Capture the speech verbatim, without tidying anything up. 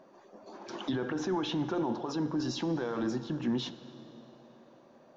Il a placé Washington en troisième position derrière les équipes du Michigan.